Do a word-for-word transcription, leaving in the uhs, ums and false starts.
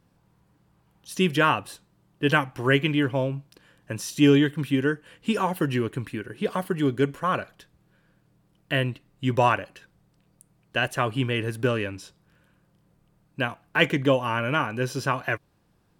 Steve Jobs did not break into your home and steal your computer. He offered you a computer. He offered you a good product. And you bought it. That's how he made his billions. Now, I could go on and on. This is how every